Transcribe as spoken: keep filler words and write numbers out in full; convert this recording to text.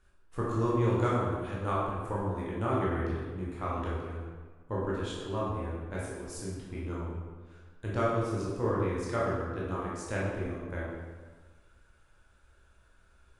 for colonial government had not been formally inaugurated in New Caledonia, or British Columbia as it was soon to be known, and Douglas's authority as governor did not extend beyond there.